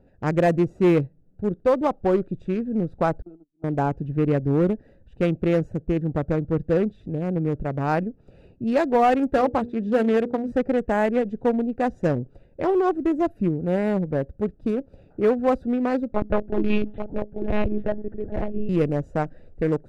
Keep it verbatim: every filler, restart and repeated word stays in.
agradecer por todo o apoio que tive nos quatro anos de mandato de vereadora. Acho que a imprensa teve um papel importante, né, no meu trabalho. E agora, então, a partir de janeiro, como secretária de comunicação. É um novo desafio, né, Roberto? Porque eu vou assumir mais o papel político, o papel político da secretaria nessa interlocução